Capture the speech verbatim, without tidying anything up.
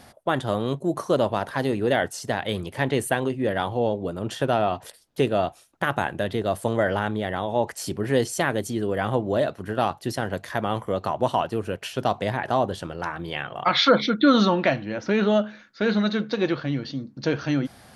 换成顾客的话，他就有点期待。哎，你看这三个月，然后我能吃到这个大阪的这个风味拉面，然后岂不是下个季度？然后我也不知道，就像是开盲盒，搞不好就是吃到北海道的什么拉面啊，了。是是，就是这种感觉。所以说，所以说呢，就这个就很有兴，这个很有意思。